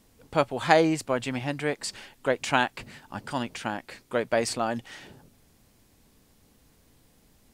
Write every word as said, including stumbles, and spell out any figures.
Purple Haze by Jimi Hendrix. Great track, iconic track, great bass line.